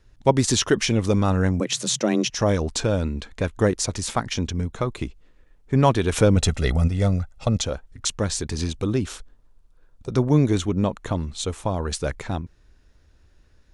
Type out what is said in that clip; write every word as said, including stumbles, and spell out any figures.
Bobby's description of the manner in which the strange trail turned gave great satisfaction to Mukoki, who nodded affirmatively when the young hunter expressed it as his belief that the Woongas would not come so far as their camp.